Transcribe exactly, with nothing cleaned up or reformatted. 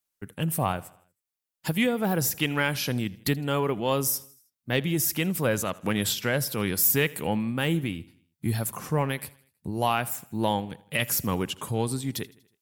five. Have you ever had a skin rash and you didn't know what it was? Maybe your skin flares up when you're stressed or you're sick, or maybe you have chronic, lifelong eczema which causes you to